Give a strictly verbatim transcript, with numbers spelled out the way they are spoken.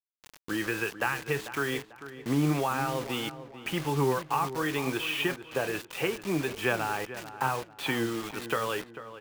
revisit that history. Meanwhile, the people who are operating the ship that is taking the Jedi out to the Starlight